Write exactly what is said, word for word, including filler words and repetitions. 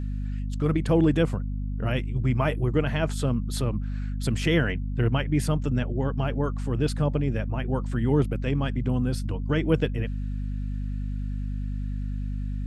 it's going to be totally different, right? We might, we're going to have some, some, some sharing. There might be something that work, might work for this company that might work for yours, but they might be doing this and doing great with it. And it